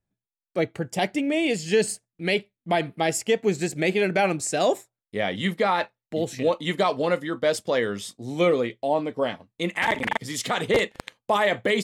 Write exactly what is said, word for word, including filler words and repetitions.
like protecting me is just make my, my skip was just making it about himself. Yeah. You've got bullshit. One, you've got one of your best players literally on the ground in agony because he's got hit by a base